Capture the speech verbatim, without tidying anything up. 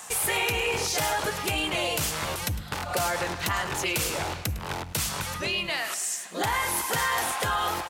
Seashell bikini, garden panty, Venus. Let's blast off.